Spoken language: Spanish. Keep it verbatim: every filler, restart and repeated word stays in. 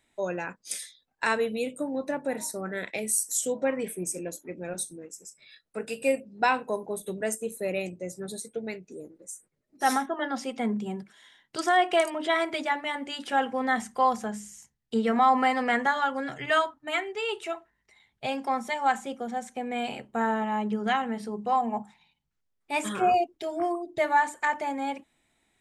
Hola, a vivir con otra persona es súper difícil los primeros meses, porque es que van con costumbres diferentes, no sé si tú me entiendes. O sea, más o menos sí te entiendo. Tú sabes que mucha gente ya me han dicho algunas cosas y yo más o menos me han dado algunos, lo me han dicho en consejos así, cosas que me, para ayudarme, supongo. Es que Ajá. tú te vas a tener